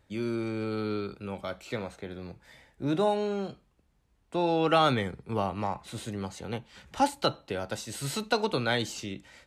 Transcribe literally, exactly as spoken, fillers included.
いうのが来てますけれども、うどんとラーメンはまあすすりますよね。パスタって私すすったことないし、